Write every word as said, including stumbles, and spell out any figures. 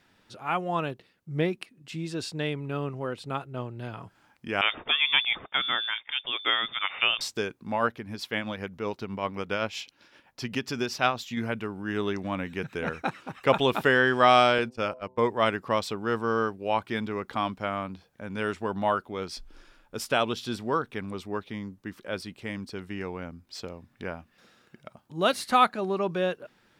I want to make Jesus' name known where it's not known now. Yeah. That Mark and his family had built in Bangladesh. To get to this house, you had to really want to get there. A couple of ferry rides, a, a boat ride across a river, walk into a compound, and there's where Mark was established his work and was working as he came to V O M. So, yeah. yeah. Let's talk a little bit